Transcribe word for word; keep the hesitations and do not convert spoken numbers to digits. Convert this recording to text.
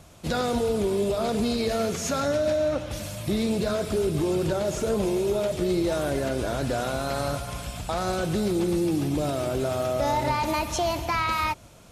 Tak luar biasa, hingga kegoda semua pria yang ada. Aduh malam. Kerana cinta